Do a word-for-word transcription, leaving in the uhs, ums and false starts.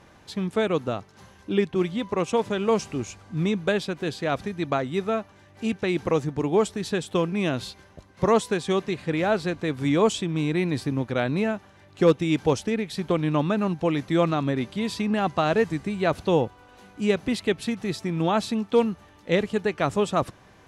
συμφέροντα. Λειτουργεί προς όφελός τους. Μην πέσετε σε αυτή την παγίδα, είπε η Πρωθυπουργός της Εστονίας. Πρόσθεσε ότι χρειάζεται βιώσιμη ειρήνη στην Ουκρανία και ότι η υποστήριξη των Ηνωμένων Πολιτειών Αμερικής είναι απαραίτητη γι' αυτό. Η επίσκεψή της στην Ουάσιγκτον έρχεται καθώς